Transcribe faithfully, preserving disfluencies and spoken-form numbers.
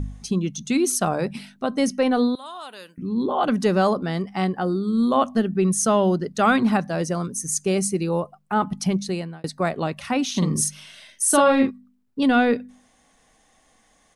continue to do so. But there's been a lot of, lot of development and a lot that have been sold that don't have those elements of scarcity or aren't potentially in those great locations. Mm. So, you know,